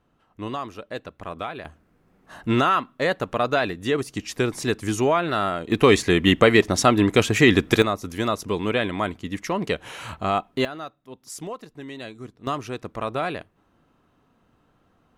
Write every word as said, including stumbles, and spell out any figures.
Но нам же это продали. Нам это продали. Девочке четырнадцать лет визуально, и то, если ей поверить, на самом деле, мне кажется, вообще или тринадцать-двенадцать было, ну реально маленькие девчонки. И она вот смотрит на меня и говорит, нам же это продали.